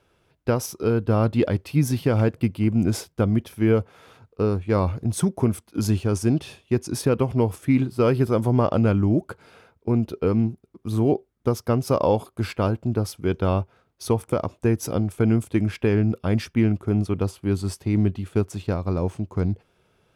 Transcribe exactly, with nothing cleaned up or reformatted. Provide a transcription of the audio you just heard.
dass äh, da die I T-Sicherheit gegeben ist, damit wir äh, ja in Zukunft sicher sind. Jetzt ist ja doch noch viel, sage ich jetzt einfach mal, analog und ähm, so das Ganze auch gestalten, dass wir da Software-Updates an vernünftigen Stellen einspielen können, sodass wir Systeme, die vierzig Jahre laufen können,